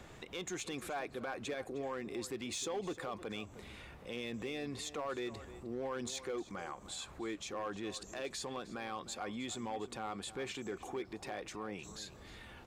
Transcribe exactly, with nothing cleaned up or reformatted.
The interesting fact about Jack Warren is that he sold the company and then started Warren Scope mounts, which are just excellent mounts. I use them all the time, especially their quick detach rings.